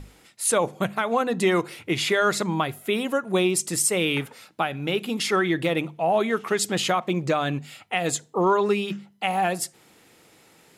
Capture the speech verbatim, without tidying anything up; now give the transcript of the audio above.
So what I want to do is share some of my favorite ways to save by making sure you're getting all your Christmas shopping done as early as